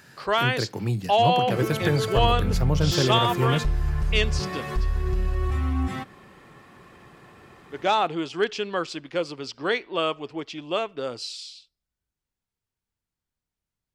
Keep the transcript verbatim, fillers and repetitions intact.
entre comillas, ¿no? Porque a veces pens- cuando pensamos en celebraciones, the God who is rich in mercy because of his great love with which he loved us,